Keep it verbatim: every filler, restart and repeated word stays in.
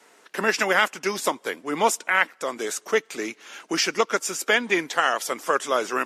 Commissioner, we have to do something. We must act on this quickly. We should look at suspending tariffs on fertiliser